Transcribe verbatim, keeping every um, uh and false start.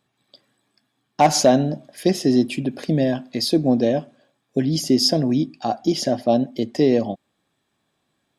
Hassan fait ses études primaires et secondaires au lycée Saint-Louis à Isfahan et Téhéran.